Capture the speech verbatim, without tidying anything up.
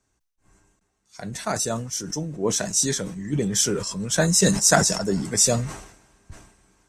韩岔乡是中国陕西省榆林市衡山县下辖的一个乡。